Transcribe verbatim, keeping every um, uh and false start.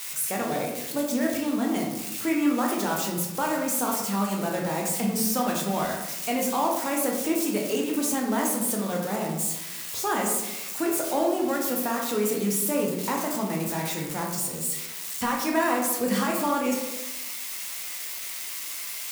Getaway, like European linen, premium luggage options, buttery soft Italian leather bags, and so much more. And it's all priced at fifty to eighty percent less than similar brands. Plus, Quince only works with factories that use safe and ethical manufacturing practices. Pack your bags with high quality...